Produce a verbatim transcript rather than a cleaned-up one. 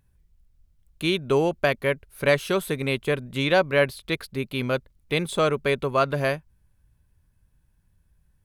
ਕੀ ਦੋ packet Fresho signature ਜ਼ੀਰਾ bread sticks ਦੀ ਕੀਮਤ ਤਿੰਨ ਸੌ ਰੁਪਏ ਤੋਂ ਵੱਧ ਹੈ?